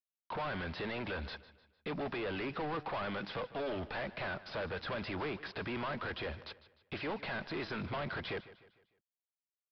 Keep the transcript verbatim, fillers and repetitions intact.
Requirement in England. It will be a legal requirement for all pet cats over twenty weeks to be microchipped. If your cat isn't microchipped,